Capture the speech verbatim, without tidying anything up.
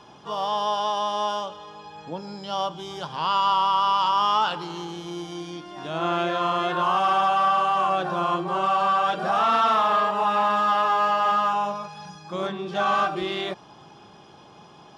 Punya Bihari Jai Radha Madhav Kunj Bihari.